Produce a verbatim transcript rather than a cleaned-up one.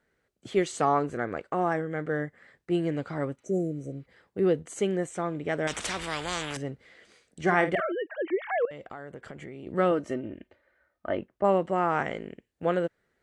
hear songs and I'm like, oh, I remember being in the car with James and we would sing this song together at the top of our lungs and drive down the country, or the country roads and like blah blah blah. And one of the